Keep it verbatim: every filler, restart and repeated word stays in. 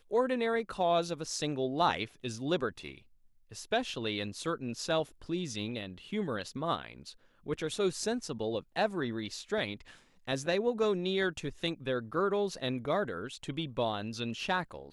ordinary cause of a single life is liberty, especially in certain self-pleasing and humorous minds, which are so sensible of every restraint, as they will go near to think their girdles and garters to be bonds and shackles.